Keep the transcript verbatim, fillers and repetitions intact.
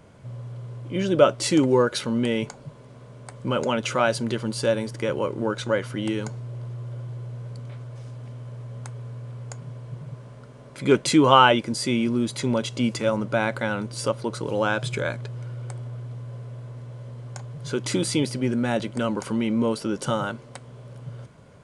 Usually about two works for me. You might want to try some different settings to get what works right for you. If you go too high, you can see you lose too much detail in the background and stuff looks a little abstract. So two seems to be the magic number for me most of the time.